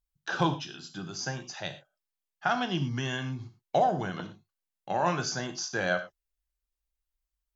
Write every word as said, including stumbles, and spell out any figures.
coaches do the Saints have? How many men or women are on the Saints staff